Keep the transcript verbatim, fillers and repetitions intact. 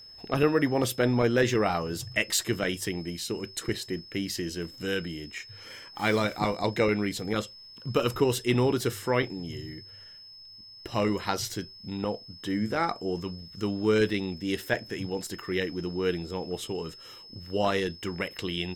I don't really want to spend my leisure hours excavating these sort of twisted pieces of verbiage. I like, I'll, I'll go and read something else. But of course, in order to frighten you, Poe has to not do that, or the the wording, the effect that he wants to create with the wording is not more sort of wired directly in